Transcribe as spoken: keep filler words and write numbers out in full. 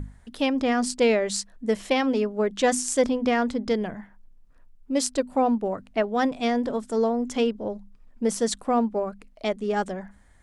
I came downstairs. The family were just sitting down to dinner. Mister Kronborg at one end of the long table, Missus Kronborg at the other.